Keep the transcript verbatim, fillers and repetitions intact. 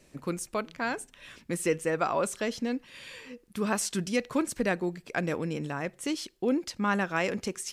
Kunstpodcast, müsst ihr jetzt selber ausrechnen. Du hast studiert Kunstpädagogik an der Uni in Leipzig und Malerei und Textil